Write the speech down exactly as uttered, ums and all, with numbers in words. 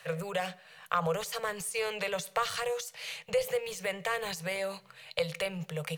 verdura, amorosa mansión de los pájaros, desde mis ventanas veo el templo que